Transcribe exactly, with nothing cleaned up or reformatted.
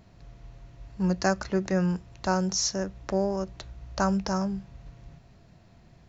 мы так любим танцы повод там там